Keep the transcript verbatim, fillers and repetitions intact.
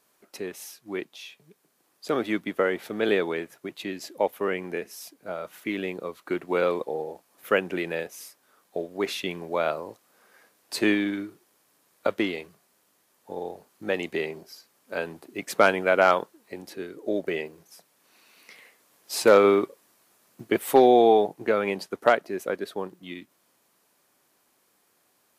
practice which some of you will be very familiar with, which is offering this uh, feeling of goodwill or friendliness or wishing well to a being or many beings, and expanding that out into all beings. So before going into the practice, I just want you